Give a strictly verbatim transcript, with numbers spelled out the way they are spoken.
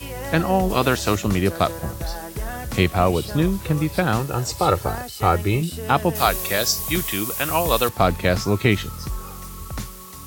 and all other social media platforms. Hey Pal, What's New can be found on Spotify, Podbean, Apple Podcasts, YouTube, and all other podcast locations.